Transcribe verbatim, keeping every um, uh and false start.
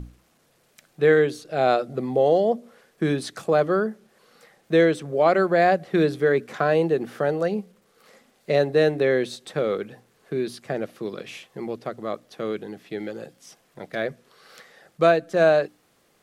There's uh, the mole, who's clever. There's water rat, who is very kind and friendly. And then there's toad, who's kind of foolish. And we'll talk about toad in a few minutes, okay? But uh,